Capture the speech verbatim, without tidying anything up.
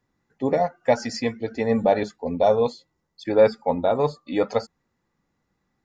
La prefectura casi siempre tienen varios condados, ciudades-condados y otras subprefecturas.